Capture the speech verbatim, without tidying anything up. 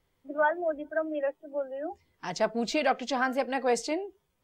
दीवाल मोदीपुरम मीरठ से बोल रही हूँ। अच्छा, पूछिए डॉक्टर चौहान से अपना क्वेश्चन।